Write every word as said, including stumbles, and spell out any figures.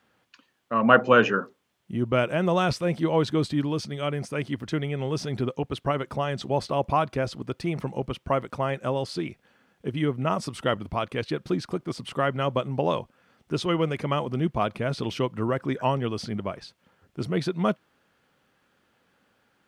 Uh, my pleasure. You bet. And the last thank you always goes to you, the listening audience. Thank you for tuning in and listening to the Opus Private Client's Wealth Style Podcast with the team from Opus Private Client L L C. If you have not subscribed to the podcast yet, please click the subscribe now button below. This way, when they come out with a new podcast, it'll show up directly on your listening device. This makes it much